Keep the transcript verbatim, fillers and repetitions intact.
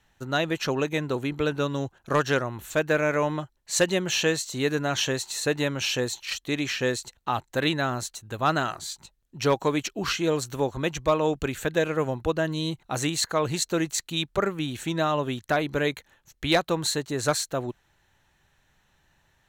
s najväčšou legendou Wimbledonu Rogerom Federerom sedem šesť, jeden šesť, sedem šesť, štyri šesť a trinásť dvanásť. Djokovic ušiel z dvoch mečbalov pri Federerovom podaní a získal historický prvý finálový tiebreak v piatom sete za stavu